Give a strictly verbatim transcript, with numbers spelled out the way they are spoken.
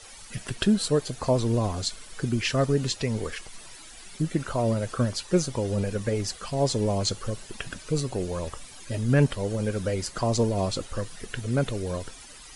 If the two sorts of causal laws could be sharply distinguished, we could call an occurrence physical when it obeys causal laws appropriate to the physical world, and mental when it obeys causal laws appropriate to the mental world.